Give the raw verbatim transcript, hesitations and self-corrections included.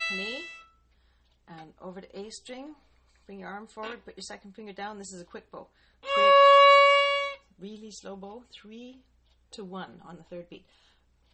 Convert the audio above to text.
knee and over the A string. Bring your arm forward, put your second finger down. This is a quick bow. Quick, really slow bow. Three to one on the third beat.